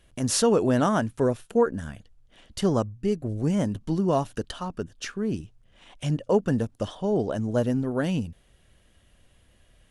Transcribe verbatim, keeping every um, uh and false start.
And so it went on for a fortnight, till a big wind blew off the top of the tree and opened up the hole and let in the rain.